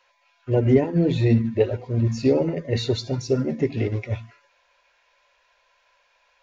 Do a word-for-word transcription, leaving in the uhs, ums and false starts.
La diagnosi della condizione è sostanzialmente clinica.